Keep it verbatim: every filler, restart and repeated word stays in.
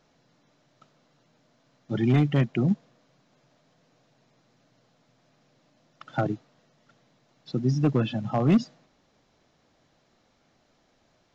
related to Hari. So this is the question. How is